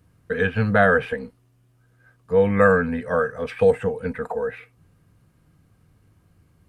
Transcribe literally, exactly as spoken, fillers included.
is embarrassing. Go learn the art of social intercourse.